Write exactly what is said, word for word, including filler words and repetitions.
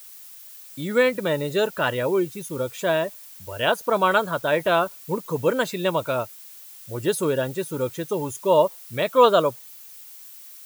Event manager कार्यावळीची सुरक्षाय बऱ्याच प्रमाणांत हाताळटा म्हूण खबर नाशिल्लें म्हाका. म्हज्या सोयऱ्यांचे सुरक्षेचो हुस्को मेकळो जालो.